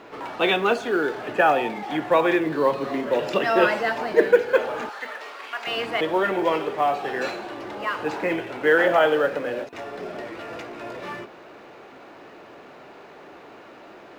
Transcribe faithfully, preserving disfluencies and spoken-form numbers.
Like, unless you're Italian, you probably didn't grow up with meatballs like no, this. No, I definitely didn't. Amazing. I think we're going to move on to the pasta here. Yeah. This came very highly recommended.